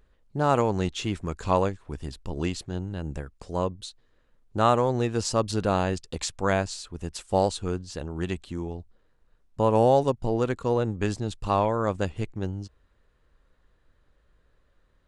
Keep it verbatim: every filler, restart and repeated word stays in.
Not only Chief McCulloch with his policemen and their clubs, not only the subsidized Express with its falsehoods and ridicule, but all the political and business power of the Hickmans